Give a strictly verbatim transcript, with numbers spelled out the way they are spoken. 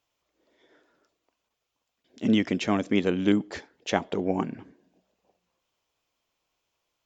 And you can turn with me to Luke chapter one.